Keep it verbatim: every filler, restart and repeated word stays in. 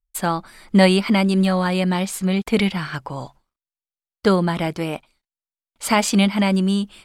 서 너희 하나님 여호와의 말씀을 들으라 하고 또 말하되 사시는 하나님이